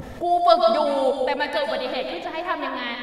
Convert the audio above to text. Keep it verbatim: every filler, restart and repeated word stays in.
กูฝึกอยู่แต่มาเกิดอุบัติเหตุกูจะให้ทำยังไง